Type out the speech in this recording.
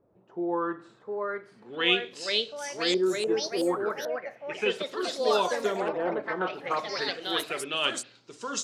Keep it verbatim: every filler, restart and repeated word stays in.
towards towards great great greater disorder. It says the first law of thermodynamics. I'm at the top of page four seventy-nine. The first